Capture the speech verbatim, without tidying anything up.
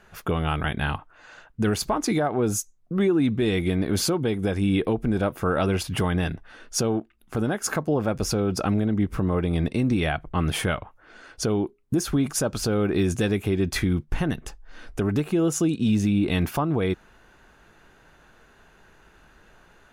going on right now. The response he got was really big, and it was so big that he opened it up for others to join in. So for the next couple of episodes, I'm going to be promoting an indie app on the show. So this week's episode is dedicated to Pennant, the ridiculously easy and fun way